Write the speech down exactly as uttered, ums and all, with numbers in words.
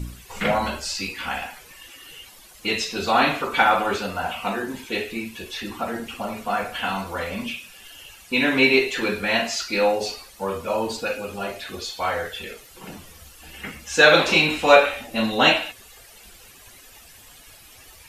Performance Sea Kayak. It's designed for paddlers in that one hundred fifty to two hundred twenty-five pound range, intermediate to advanced skills, or those that would like to aspire to. seventeen foot in length,